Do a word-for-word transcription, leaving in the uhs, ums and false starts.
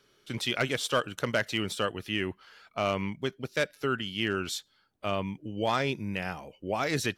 To, I guess start come back to you and start with you. Um, with with that thirty years, um, why now? Why is it